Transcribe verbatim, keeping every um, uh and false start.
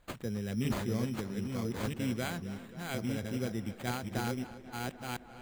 nella missione del ventotto attiva, attiva dedicata a